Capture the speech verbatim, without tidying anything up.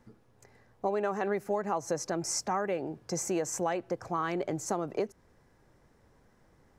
Well, we know Henry Ford Health System starting to see a slight decline in some of its